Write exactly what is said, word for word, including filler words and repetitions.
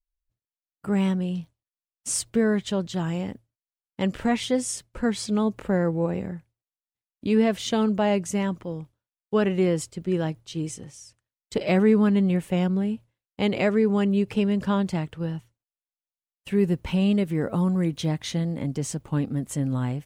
Grammy, spiritual giant, and precious personal prayer warrior, you have shown by example what it is to be like Jesus to everyone in your family and everyone you came in contact with. Through the pain of your own rejection and disappointments in life,